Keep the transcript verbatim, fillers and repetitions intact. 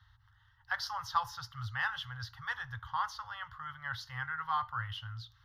Excellence Health Systems Management is committed to constantly improving our standard of operations